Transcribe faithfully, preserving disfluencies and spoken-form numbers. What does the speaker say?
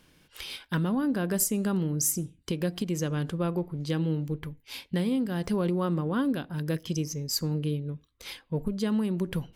Amawanga agasinga mu nsi tegakkiriza bantu baago kuggyamu mbuto, naye ng'ate waliwo amawanga agakkiriza ensonga eno. Okuggyamu embuto